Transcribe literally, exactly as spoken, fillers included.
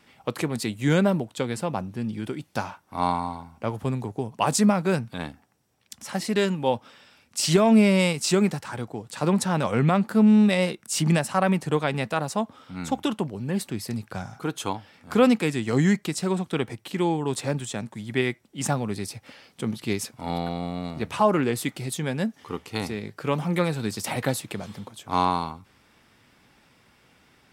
어떻게 보면 이제 유연한 목적에서 만든 이유도 있다라고 아. 보는 거고 마지막은 네. 사실은 뭐 지형의 지형이 다 다르고 자동차 안에 얼만큼의 집이나 사람이 들어가 있냐에 따라서 음. 속도를 또 못 낼 수도 있으니까. 그렇죠. 그러니까 이제 여유 있게 최고 속도를 백 킬로미터로 제한두지 않고 이백 이상으로 이제 좀 이렇게 어. 이제 파워를 낼 수 있게 해주면은 그렇게 이제 그런 환경에서도 이제 잘 갈 수 있게 만든 거죠. 아.